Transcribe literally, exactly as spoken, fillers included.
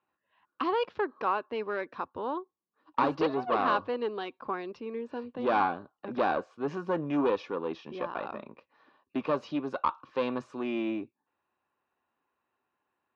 I, like, forgot they were a couple. I Is did as well. Happen in, like, quarantine or something? Yeah, okay. Yes. This is a newish relationship, yeah. I think. Because he was famously